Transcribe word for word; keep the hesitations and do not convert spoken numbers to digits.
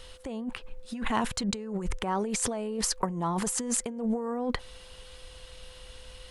think you have to do with galley slaves or novices in the world?